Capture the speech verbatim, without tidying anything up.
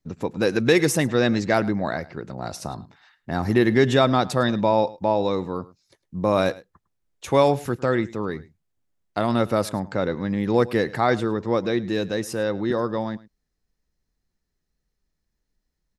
the football. The, the biggest thing for them, he's got to be more accurate than last time. Now, he did a good job not turning the ball ball over, but twelve for thirty-three. I don't know if that's going to cut it. When you look at Kaiser with what they did, they said, we are going